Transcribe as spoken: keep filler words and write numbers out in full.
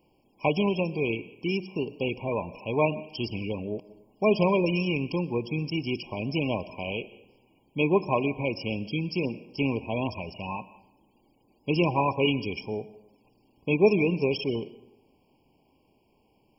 海军陆战队第一次被派往台湾执行任务。外传为了因应中国军机及船舰绕台，美国考虑派遣军舰进入台湾海峡。梅建华回应指出，美国的原则是